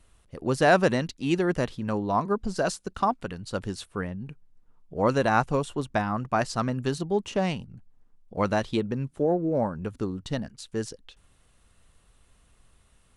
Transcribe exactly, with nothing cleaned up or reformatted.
It was evident either that he no longer possessed the confidence of his friend, or that Athos was bound by some invisible chain, or that he had been forewarned of the lieutenant's visit.